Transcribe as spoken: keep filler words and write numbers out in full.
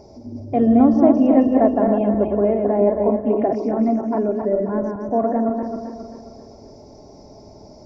El no seguir el tratamiento puede traer complicaciones a los demás órganos.